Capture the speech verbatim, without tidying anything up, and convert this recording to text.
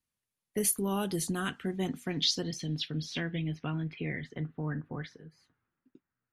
This law does not prevent French citizens from serving as volunteers in foreign forces.